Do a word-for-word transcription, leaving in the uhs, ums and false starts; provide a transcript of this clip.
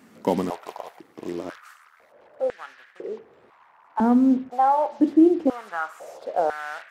common out of life. Oh, wonderful. Um, now, between clay and dust, uh,